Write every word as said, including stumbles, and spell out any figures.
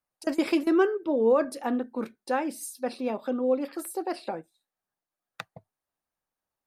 Dydych chi ddim yn bod yn y gwrtais, felly ewch yn ôl i'ch ystafelloedd.